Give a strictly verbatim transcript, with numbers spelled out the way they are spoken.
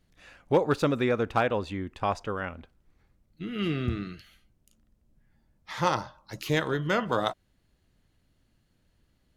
What were some of the other titles you tossed around? Hmm. Huh. I can't remember.